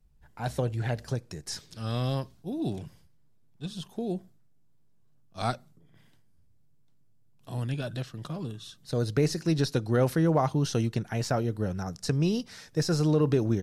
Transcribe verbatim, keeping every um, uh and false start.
I thought you had clicked it. Uh, ooh, this is cool. I. Oh, and they got different colors. So it's basically just a grill for your Wahoo so you can ice out your grill. Now, to me, this is a little bit weird.